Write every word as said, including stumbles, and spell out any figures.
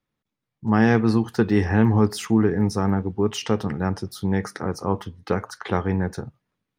Meyer besuchte die Helmholtz-Schule in seiner Geburtsstadt und lernte zunächst als Autodidakt Klarinette.